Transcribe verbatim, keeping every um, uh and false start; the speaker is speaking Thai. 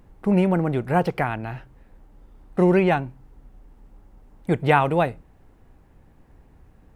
พรุ่งนี้วันวันหยุดราชการนะรู้หรือยังหยุดยาวด้วย